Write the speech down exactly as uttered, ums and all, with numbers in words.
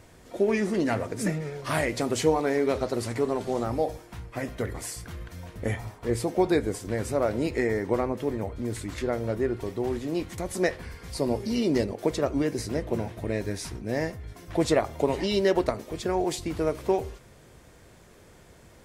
こういう風になるわけですね、はい、ちゃんと昭和の映画を語る先ほどのコーナーも入っております。ええそこでですね、さらに、えー、ご覧の通りのニュース一覧が出ると同時にふたつめ、そのいいねのこちら上ですね、このこれですね、こちらこのいいねボタン、こちらを押していただくと